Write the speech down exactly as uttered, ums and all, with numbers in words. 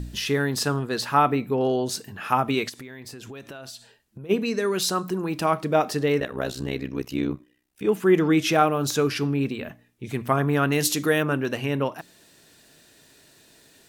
sharing some of his hobby goals and hobby experiences with us. Maybe there was something we talked about today that resonated with you. Feel free to reach out on social media. You can find me on Instagram under the handle